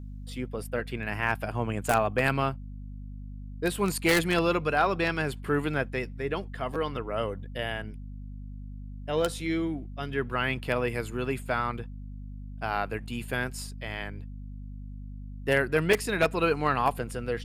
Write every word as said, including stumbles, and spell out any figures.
L S U plus thirteen and a half at home against Alabama. This one scares me a little, but Alabama has proven that they, they don't cover on the road. And L S U under Brian Kelly has really found uh, their defense, and they're they're mixing it up a little bit more on offense, and they're